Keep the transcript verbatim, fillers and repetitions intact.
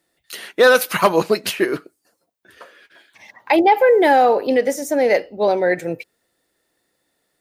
Yeah, that's probably true. I never know, you know, this is something that will emerge when people